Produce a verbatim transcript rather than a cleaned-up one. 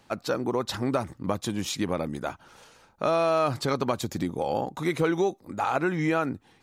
맞장구로 장단 맞춰주시기 바랍니다. 아, 제가 또 맞춰드리고 그게 결국 나를 위한